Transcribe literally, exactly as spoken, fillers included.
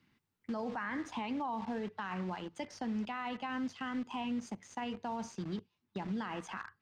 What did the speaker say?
老闆請我去大圍積信街間餐廳食西多士飲奶茶，